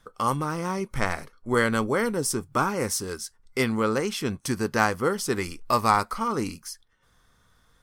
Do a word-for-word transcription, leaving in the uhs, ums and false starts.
on my iPad, where an awareness of biases in relation to the diversity of our colleagues